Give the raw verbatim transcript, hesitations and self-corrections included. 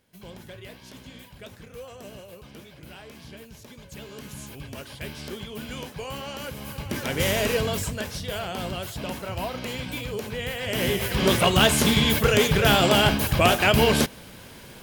Он горячий, как кровь, он играет женским телом сумасшедшую любовь. Поверила сначала, что проворней и умней, но сдалась и проиграла, потому что